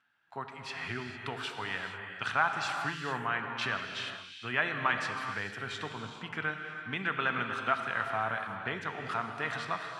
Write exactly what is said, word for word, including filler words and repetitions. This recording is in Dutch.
kort iets heel tofs voor je hebben. De gratis Free Your Mind Challenge. Wil jij je mindset verbeteren, stoppen met piekeren, minder belemmerende gedachten ervaren en beter omgaan met tegenslag?